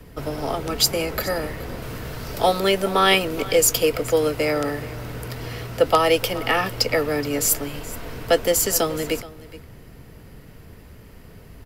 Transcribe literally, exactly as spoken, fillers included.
level on which they occur. Only the mind is capable of error. The body can act erroneously, but this is only because